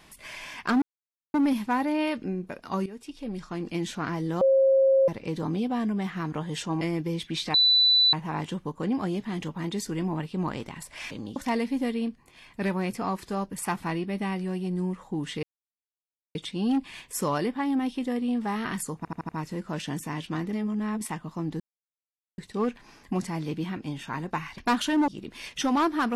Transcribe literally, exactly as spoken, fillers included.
اما محور آیاتی که میخوایم انشاءالله در ادامه برنامه همراه شما بهش بیشتر توجه بکنیم آیه پنجاه و پنج سوره مبارکه مائده است. مختلفی داریم: روایت آفتاب، سفری به دریای نور، خوشه چین، سوال پیامکی داریم و از صحبت‌های کارشناس ارجمند نمونم سرکار خانم دکتر مطلبی هم انشاءالله بهره بخشای ما گیریم. شما هم همراه